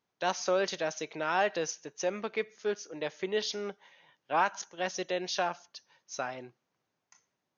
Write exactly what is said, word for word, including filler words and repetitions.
Das sollte das Signal des Dezember-Gipfels und der finnischen Ratspräsidentschaft sein.